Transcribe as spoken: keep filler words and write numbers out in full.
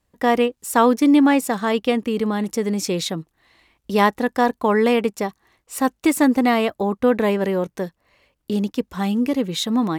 ക്കാരെ സൗജന്യമായി സഹായിക്കാൻ തീരുമാനിച്ചതിന് ശേഷം യാത്രക്കാർ കൊള്ളയടിച്ച സത്യസന്ധനായ ഓട്ടോ ഡ്രൈവറെ ഓർത്ത് എനിക്ക് ഭയങ്കര വിഷമമായി.